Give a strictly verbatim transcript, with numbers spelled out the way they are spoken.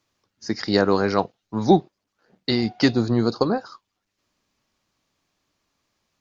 s'écria le régent, vous! et qu'est devenue votre mère?